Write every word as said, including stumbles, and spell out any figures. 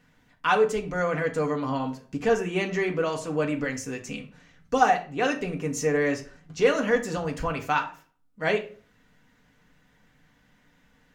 I would take Burrow and Hurts over Mahomes because of the injury, but also what he brings to the team. But the other thing to consider is Jalen Hurts is only twenty-five, right?